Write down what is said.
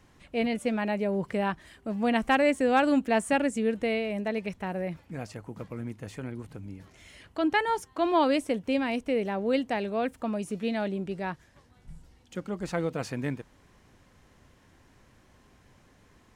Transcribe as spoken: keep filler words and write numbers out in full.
en el Semanario Búsqueda. Buenas tardes, Eduardo, un placer recibirte en Dale que es tarde. Gracias, Cuca, por la invitación, el gusto es mío. Contanos cómo ves el tema este de la vuelta al golf como disciplina olímpica. Yo creo que es algo trascendente.